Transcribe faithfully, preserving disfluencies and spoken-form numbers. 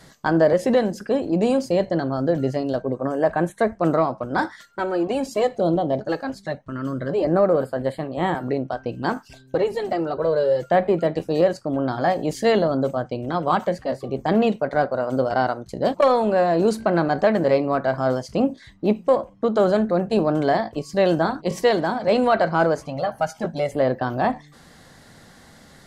அந்த ரெசிடென்ஸ்க்கு இதையும் சேர்த்து நம்ம வந்து டிசைனில் கொடுக்கணும். இல்லை கன்ஸ்ட்ரக்ட் பண்ணுறோம் அப்படின்னா நம்ம இதையும் சேர்த்து வந்து அந்த இடத்துல கன்ஸ்ட்ரக்ட் பண்ணணுன்றது என்னோட ஒரு சஜஷன். ஏன் அப்படின்னு பார்த்தீங்கன்னா இப்போ ரீசெண்ட் டைமில் கூட ஒரு தேர்ட்டி தேர்ட்டி ஃபைவ் இயர்ஸ்க்கு முன்னால் இஸ்ரேலில் வந்து பார்த்தீங்கன்னா வாட்டர் ஸ்கேர்சிட்டி, தண்ணீர் பற்றாக்குறை வந்து வர ஆரம்பிச்சுது. இப்போ அவங்க யூஸ் பண்ண மெத்தட் இந்த ரெயின் வாட்டர் ஹார்வெஸ்டிங். இப்போ டூ தௌசண்ட் டுவெண்ட்டி ஒன்ல இஸ்ரேல் தான் இஸ்ரேல் தான் ரெயின் வாட்டர் ஹார்வெஸ்டிங்ல ஃபர்ஸ்ட் பிளேஸ்ல இருக்காங்க.